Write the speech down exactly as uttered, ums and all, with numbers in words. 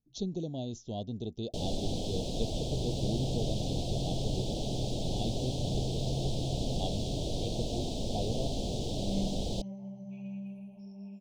ഉച്ഛൃംഖലമായ സ്വാതന്ത്ര്യത്തെ ആഗ്രഹിച്ച് രക്ഷപ്പെട്ട് ഓടിപ്പോകാൻ ശ്രമിച്ച ആ പ്രകൃതി നായ്ക്കൾ കണ്ടുപിടിച്ചു. അവൻ കേട്ടപ്പോൾ കയറാൻ